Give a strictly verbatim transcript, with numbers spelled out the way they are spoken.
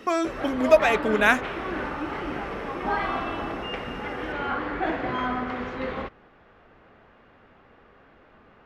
มึงมึงมึงต้องไปไอ้กูนะ